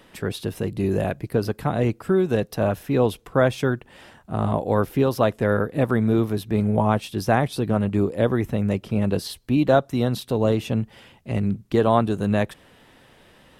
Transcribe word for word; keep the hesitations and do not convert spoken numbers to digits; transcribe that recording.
interest if they do that, because a, a crew that uh, feels pressured uh, or feels like their every move is being watched is actually going to do everything they can to speed up the installation and get on to the next.